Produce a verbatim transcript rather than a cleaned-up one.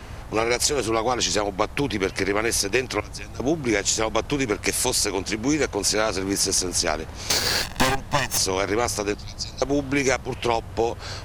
Una relazione sulla quale ci siamo battuti perché rimanesse dentro l'azienda pubblica e ci siamo battuti perché fosse contribuita e considerata servizio essenziale. Per un pezzo è rimasta dentro l'azienda pubblica, purtroppo